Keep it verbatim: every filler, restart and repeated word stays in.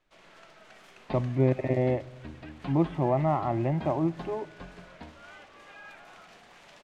طب آه، بص، هو انا على اللي انت قلته